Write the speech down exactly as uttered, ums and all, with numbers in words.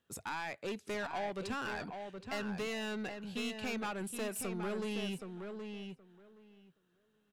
I ate there I all the time. all the time. And then and he then came out and said some really, some really